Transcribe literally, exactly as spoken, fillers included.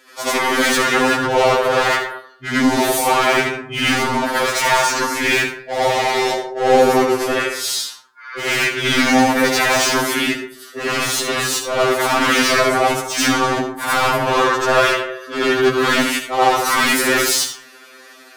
Search your walker, you will find evil catastrophe all over the place. In evil catastrophe, this is a combination of two power type in the brief of three